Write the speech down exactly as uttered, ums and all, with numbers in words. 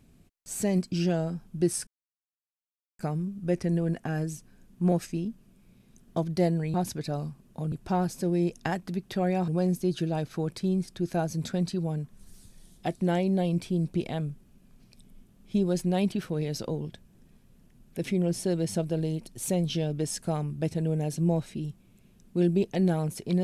Saint Jean Biscom, better known as Murphy, of Dennery Hospital, only passed away at the Victoria on Wednesday, July fourteenth, two thousand twenty-one, at nine nineteen p m He was ninety-four years old. The funeral service of the late Saint Jean Biscom, better known as Murphy, will be announced in a